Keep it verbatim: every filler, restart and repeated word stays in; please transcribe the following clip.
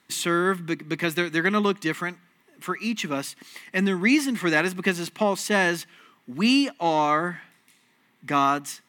serve because they're, they're going to look different for each of us. And the reason for that is because, as Paul says, we are God's